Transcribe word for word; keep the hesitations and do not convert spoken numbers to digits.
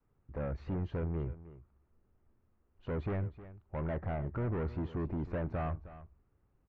的新生命。首先，我们来看哥罗西书第三章